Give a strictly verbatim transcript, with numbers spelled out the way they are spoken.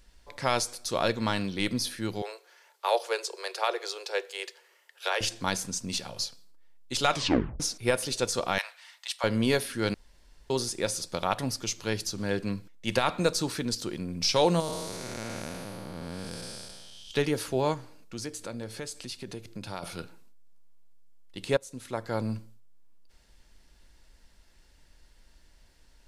Podcast zur allgemeinen Lebensführung, auch wenn es um mentale Gesundheit geht, reicht meistens nicht aus. Ich lade dich ganz herzlich dazu ein, dich bei mir für ein kostenloses erstes Beratungsgespräch zu melden. Die Daten dazu findest du in den Shownotes. Stell dir vor, du sitzt an der festlich gedeckten Tafel. Die Kerzen flackern.